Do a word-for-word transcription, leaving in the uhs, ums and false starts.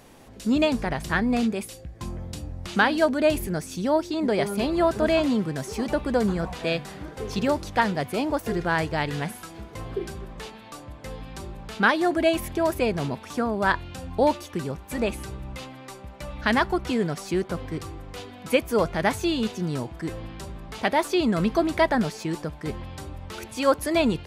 にねんからさんねんです。マイオブレイスの使用頻度や専用トレーニングの習得度によって治療期間が前後する場合があります。マイオブレイス矯正の目標は大きくよっつです。鼻呼吸の習得、舌を正しい位置に置く、正しい飲み込み方の習得、口を常に